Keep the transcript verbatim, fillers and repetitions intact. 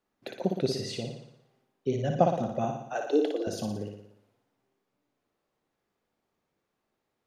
de courtes sessions et n'appartint pas à d'autres assemblées.